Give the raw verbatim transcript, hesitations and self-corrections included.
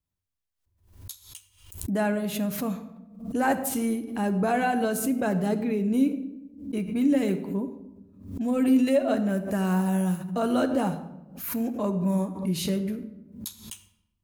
direction four láti Àgbárá lọ sí Badagry ní ìpínlẹ̀ Èkó, mórí lé ọ̀nà tààrà ọlọ́dà fún ọgbọ̀n ìṣẹ́jú.